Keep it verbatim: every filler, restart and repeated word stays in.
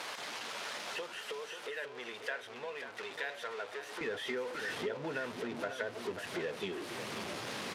Tots dos eren militars molt implicats en la conspiració i amb un ampli passat conspiratiu.